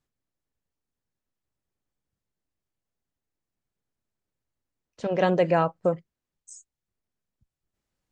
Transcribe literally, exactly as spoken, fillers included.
C'è un grande gap.